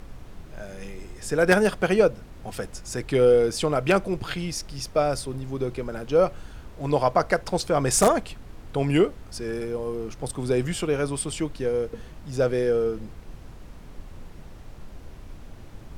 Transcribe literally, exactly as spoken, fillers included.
Euh, c'est la dernière période, en fait. C'est que si on a bien compris ce qui se passe au niveau de Hockey Manager, on n'aura pas quatre transferts, mais cinq. Tant mieux. C'est, euh, je pense que vous avez vu sur les réseaux sociaux qu'ils euh, avaient... Euh,